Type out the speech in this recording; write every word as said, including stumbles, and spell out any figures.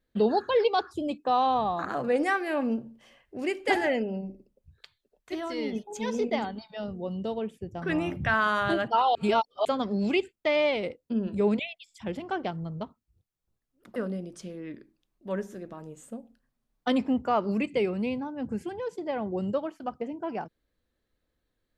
너무 빨리 맞추니까. 아, 왜냐면 우리 때는 그치. 태연이 소녀시대 제일 아니면 원더걸스잖아. 그니까 나 나, 야, 있잖아. 우리 때 응. 연예인이 잘 생각이 안 난다? 그때 연예인이 제일 머릿속에 많이 있어? 아니, 그니까 우리 때 연예인 하면 그 소녀시대랑 원더걸스밖에 생각이 안 나.